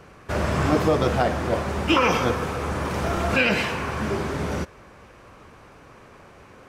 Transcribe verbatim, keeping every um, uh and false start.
Let's throw the tag. Go.